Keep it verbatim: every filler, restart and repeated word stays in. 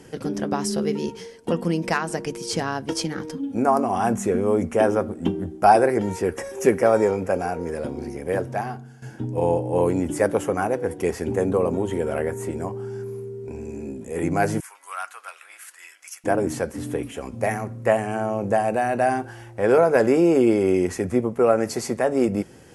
Il contrabbasso, avevi qualcuno in casa che ti ci ha avvicinato? No, no, anzi avevo in casa il padre che mi cerca, cercava di allontanarmi dalla musica. In realtà ho, ho iniziato a suonare perché sentendo la musica da ragazzino mh, rimasi folgorato dal riff di, di chitarra di Satisfaction. Down, down, da, da, da. E allora da lì sentii proprio la necessità di, di